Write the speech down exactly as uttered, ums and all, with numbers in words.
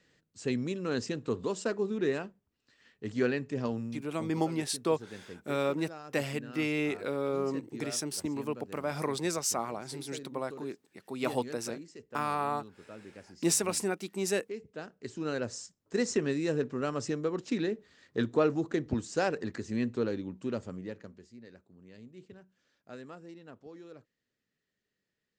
seis mil novecientos dos sacos de urea, Tírodor mimo město mě tehdy, když jsem s ním mluvil poprvé, hrozně zasáhla. Já si myslím, že to byla jako, jako jeho teze. A mně se vlastně na té knize... trece medidas del programa Siembra por Chile, el cual busca impulsar el crecimiento de la agricultura familiar campesina y las comunidades indígenas, además de ir en apoyo de las